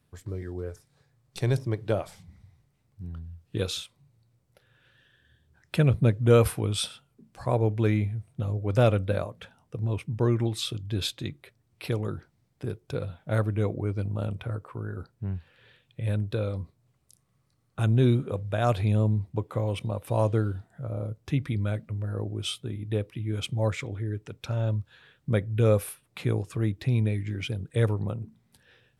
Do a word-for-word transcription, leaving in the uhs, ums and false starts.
we're familiar with. Kenneth McDuff. Mm. Yes. Kenneth McDuff was probably, no, without a doubt, the most brutal, sadistic killer that uh, I ever dealt with in my entire career. Mm. And uh, I knew about him because my father, uh, T P McNamara, was the deputy U S Marshal here at the time. McDuff killed three teenagers in Everman.